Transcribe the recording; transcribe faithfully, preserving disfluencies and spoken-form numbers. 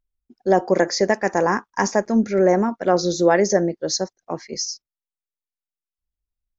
La correcció de català ha estat un problema per als usuaris de Microsoft Office.